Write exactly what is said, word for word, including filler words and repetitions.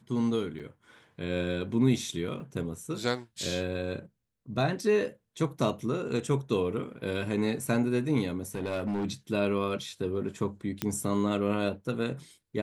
tuttuğunda ölüyor. Ee, bunu işliyor teması. Güzelmiş. Ee, bence çok tatlı, e, çok doğru. Ee, hani sen de dedin ya mesela mucitler var, işte böyle çok büyük insanlar var hayatta ve